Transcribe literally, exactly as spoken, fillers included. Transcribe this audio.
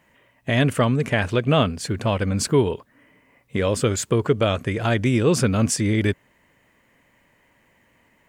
and from the Catholic nuns who taught him in school. He also spoke about the ideals enunciated